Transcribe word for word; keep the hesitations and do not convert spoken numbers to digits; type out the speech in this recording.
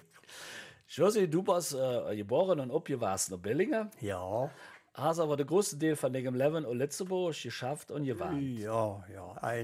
Josie, du bist äh, geboren und aufgewachsen in Billingen. Ja. Hast aber den größten Teil von deinem Leben in Lützeburg geschafft und gewarnt. Ja, ja.